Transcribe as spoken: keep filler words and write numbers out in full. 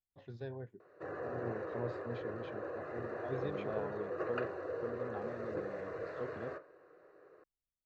عارف ازاي وافق. خلاص ماشي يا باشا وبتاع، عايز يمشي والله وخلاص. كل كل ده من عمايل التيك توك ده.